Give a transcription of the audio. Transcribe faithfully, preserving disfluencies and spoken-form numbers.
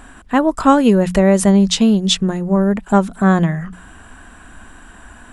I will call you if there is any change, my word of honor.